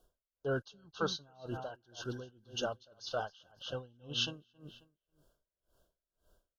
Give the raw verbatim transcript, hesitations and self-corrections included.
There are two personality factors related to job satisfaction: alienation